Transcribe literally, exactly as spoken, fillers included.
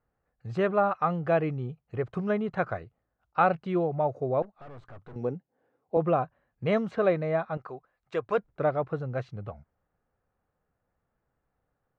जेब्ला आं गारिनि रेबथुमनायनि थाखाय आर टि अ' मावख'आव आर'ज गाबदोंमोन, अब्ला नेम सोलायनाया आंखौ जोबोद रागा फोजोंगासिनो दं।